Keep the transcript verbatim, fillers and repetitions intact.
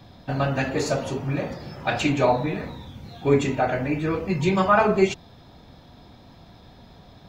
मन धन के सब सुख मिले, अच्छी जॉब मिले, कोई चिंता करने की जरूरत नहीं। जिम हमारा उद्देश्य